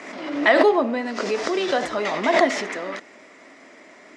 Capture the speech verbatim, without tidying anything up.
알고 보면은 그게 뿌리가 저희 엄마 탓이죠.